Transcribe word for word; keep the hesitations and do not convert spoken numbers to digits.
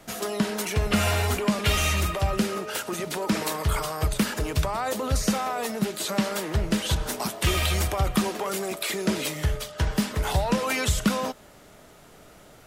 Fringe and oh, do I miss you, Baloo, with your bookmark heart and your Bible a sign of the times. I'll dig you back up when they kill you and hollow your skull.